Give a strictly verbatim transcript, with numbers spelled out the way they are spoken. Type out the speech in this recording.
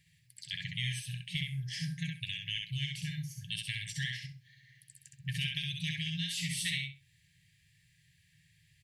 I can use the keyboard shortcut that I'm not going to for this demonstration. If I double click on this, you see